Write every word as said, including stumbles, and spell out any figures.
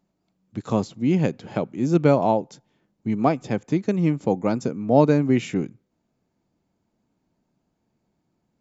because we had to help Isabelle out we might have taken him for granted more than we should